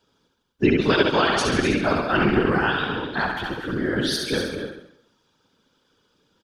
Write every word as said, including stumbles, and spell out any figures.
The political activity of Underground after the premiere is stripped.